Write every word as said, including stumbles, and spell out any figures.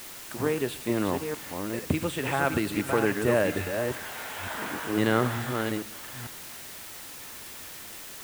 greatest funeral. People should have these before they're dead. You know?